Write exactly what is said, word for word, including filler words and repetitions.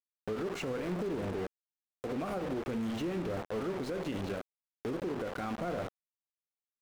orikushobora enkurungo oguma aha ruguuto nigyenda orikuza Jinja orikuruga Kampala